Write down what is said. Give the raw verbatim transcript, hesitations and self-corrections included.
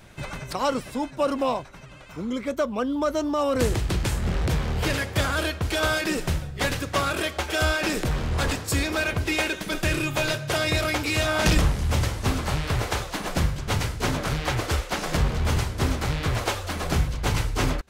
Sir சூப்பர்மா. உங்களுக்கு ஏத்த மன்மதன்மா அவரு. எனக்கு அரக்காடு எடுத்து பாரக்காடு அடிச்சு மிரட்டி எடுப்ப தெருவலத்தா இறங்கி ஆடு.